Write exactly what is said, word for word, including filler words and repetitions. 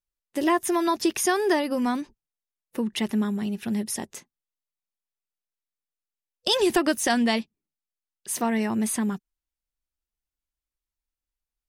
Det lät som om något gick sönder, gumman. Fortsätter mamma inifrån huset. Inget har gått sönder, svarar jag med samma